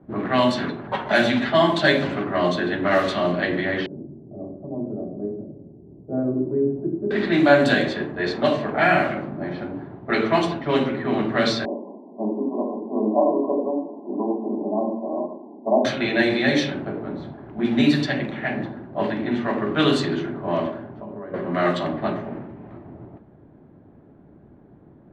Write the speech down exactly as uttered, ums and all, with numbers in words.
for granted, as you can't take them for granted in maritime aviation. I'll come on to that later. So we've specifically mandated this, not for our information, but across the joint procurement process. Actually, in aviation equipment, we need to take account of the interoperability that's required to operate on a maritime platform.